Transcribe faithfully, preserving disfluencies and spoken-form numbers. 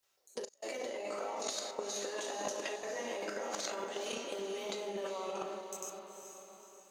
The second aircraft was built at the Peregrine Aircraft Company in Minden, Nevada.